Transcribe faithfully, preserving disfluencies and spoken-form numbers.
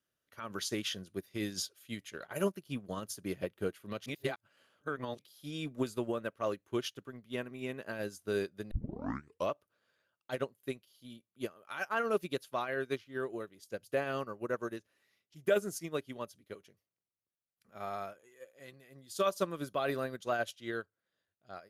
conversations with his future. I don't think he wants to be a head coach for much. Yeah, he was the one that probably pushed to bring Bieniemy in as the the up. I don't think he, you know, I, I don't know if he gets fired this year or if he steps down or whatever it is. He doesn't seem like he wants to be coaching. Uh, and and you saw some of his body language last year. Uh,